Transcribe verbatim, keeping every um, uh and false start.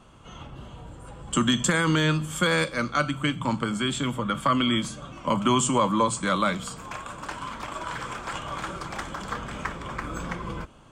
to determine fair and adequate compensation for the families of those who have lost their lives.